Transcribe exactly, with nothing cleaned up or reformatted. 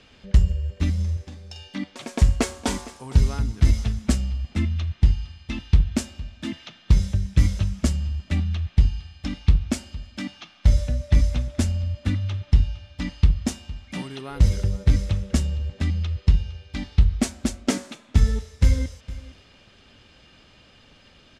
Orlando. Orlando.